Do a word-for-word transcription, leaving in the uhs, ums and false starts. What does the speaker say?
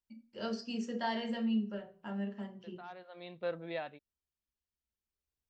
उसकी सितारे जमीन पर, आमिर खान की। सितारे जमीन पर भी आ रही